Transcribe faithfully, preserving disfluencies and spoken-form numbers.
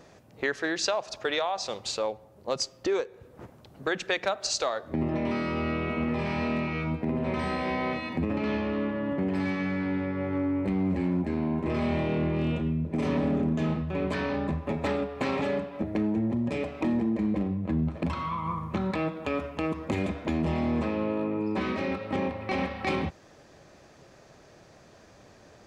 hear for yourself. It's pretty awesome. So let's do it. Bridge pickup to start.